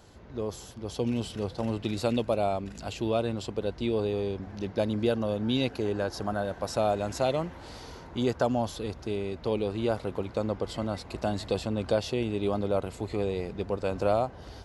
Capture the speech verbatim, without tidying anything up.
Los, los ómnibus los estamos utilizando para ayudar en los operativos de, del plan invierno del M I D E que la semana pasada lanzaron, y estamos este, todos los días recolectando personas que están en situación de calle y derivándolas a refugios de, de puerta de entrada.